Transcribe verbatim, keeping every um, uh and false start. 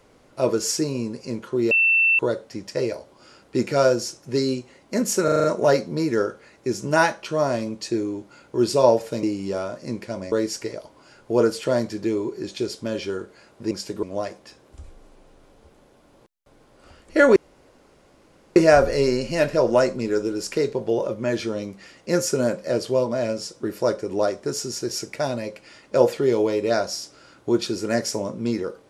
of a scene in correct detail, because the incident light meter is not trying to resolve things in the uh, incoming grayscale. What it's trying to do is just measure things to green light. Here we We have a handheld light meter that is capable of measuring incident as well as reflected light. This is a Sekonic L three oh eight S, which is an excellent meter.